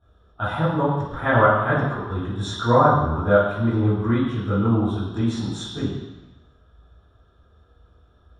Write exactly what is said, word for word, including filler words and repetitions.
I have not the power adequately to describe them without committing a breach of the laws of decent speech.